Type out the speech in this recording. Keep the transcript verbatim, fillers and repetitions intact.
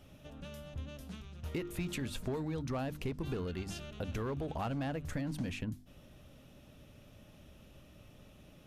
It features four-wheel drive capabilities, a durable automatic transmission,